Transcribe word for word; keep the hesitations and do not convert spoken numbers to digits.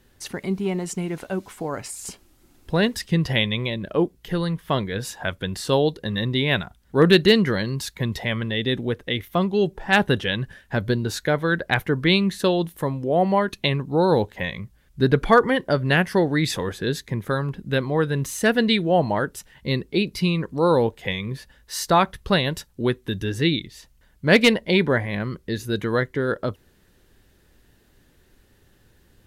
for Indiana's native oak forests. Plants containing an oak-killing fungus have been sold in Indiana. Rhododendrons contaminated with a fungal pathogen have been discovered after being sold from Walmart and Rural King. The Department of Natural Resources confirmed that more than seventy Walmarts and eighteen Rural Kings stocked plants with the disease. Megan Abraham is the director of